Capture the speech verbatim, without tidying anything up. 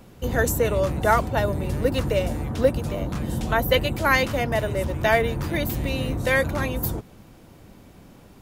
Her settled. Don't play with me. Look at that. Look at that. My second client came at eleven thirty. Crispy. Third client.